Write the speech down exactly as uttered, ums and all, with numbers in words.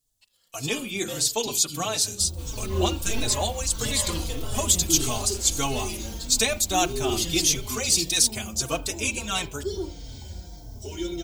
A new year is full of surprises, but one thing is always predictable. Postage costs go up. Stamps dot com gives you crazy discounts of up to eighty-nine percent.